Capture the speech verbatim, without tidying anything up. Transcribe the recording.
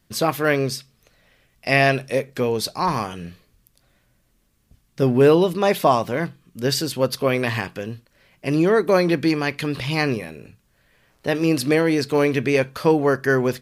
sufferings, and it goes on. The will of my Father, this is what's going to happen, and you're going to be my companion. That means Mary is going to be a co-worker with